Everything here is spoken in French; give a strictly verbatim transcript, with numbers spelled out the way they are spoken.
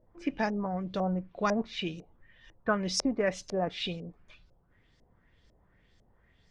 principalement dans le Guangxi, dans le sud-est de la Chine.